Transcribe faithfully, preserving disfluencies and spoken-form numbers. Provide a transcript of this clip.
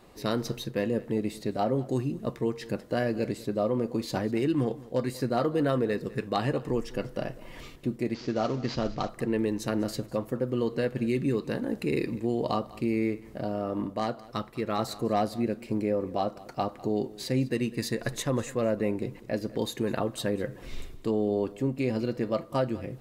इंसान सबसे पहले अपने रिश्तेदारों को ही अप्रोच करता है। अगर रिश्तेदारों में कोई साहिब इल्म हो और रिश्तेदारों में ना मिले तो फिर बाहर अप्रोच करता है, क्योंकि रिश्तेदारों के साथ बात करने में इंसान ना सिर्फ कंफर्टेबल होता है, फिर ये भी होता है ना कि वो आपके आ, बात आपके राज को राज भी रखेंगे और बात आपको सही तरीके से अच्छा मशवरा देंगे as oppose to an outsider. तो चूँकि हज़रत वर्क़ा जो है